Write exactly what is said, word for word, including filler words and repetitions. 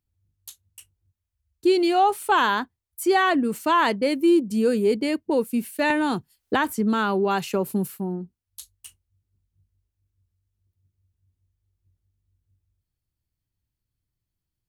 Kí ni ó fà á tí àlùfáà David Oyedepo fi fẹ́ràn láti máa wọ aṣọ funfun?